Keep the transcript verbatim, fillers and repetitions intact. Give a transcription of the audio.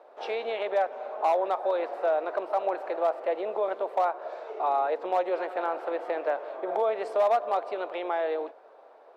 Ребят, а он находится на Комсомольской, двадцать один, город Уфа. Это молодежный финансовый центр. И в городе Салават мы активно принимали